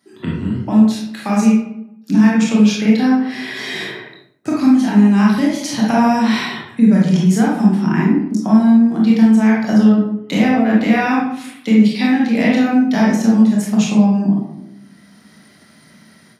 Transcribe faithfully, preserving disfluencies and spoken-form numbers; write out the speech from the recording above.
Mhm. Und quasi eine halbe Stunde später bekomme ich eine Nachricht äh, über die Lisa vom Verein ähm, und die dann sagt, also der oder der, den ich kenne, die Eltern, da ist der Hund jetzt verstorben.